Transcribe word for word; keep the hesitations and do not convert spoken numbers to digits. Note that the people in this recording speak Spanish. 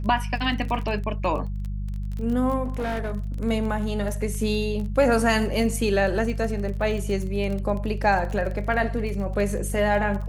básicamente por todo y por todo. No, claro, me imagino, es que sí, pues o sea, en, en sí la, la situación del país sí es bien complicada. Claro que para el turismo pues se darán